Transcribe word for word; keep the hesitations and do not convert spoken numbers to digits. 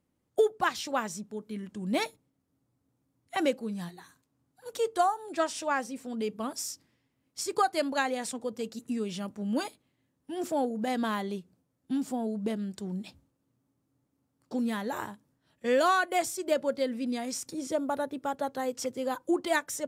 ou pas choisi pour te le tourner, et me kounya là. Qui tombe, je choisi font dépense. Si côté m'brale à son côté qui urgent pour moi, m'font ou ben m'aller, m'font ou ben m'tourner. Kounya là, l'on décide pour te venir, excusez-moi patati patata, et cetera. Ou te accepte